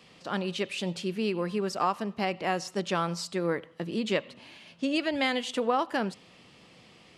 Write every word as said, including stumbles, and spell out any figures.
on Egyptian T V, where he was often pegged as the Jon Stewart of Egypt. He even managed to welcome